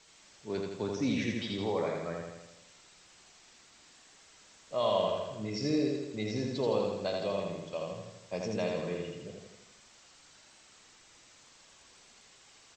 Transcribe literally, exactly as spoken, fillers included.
我我自己去批货来卖。哦，你是你是做男装女装，还是哪种类型的？